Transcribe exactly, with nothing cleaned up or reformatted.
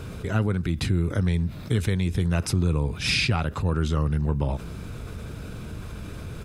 I wouldn't be too, I mean, if anything, that's a little shot of cortisone and we're ball.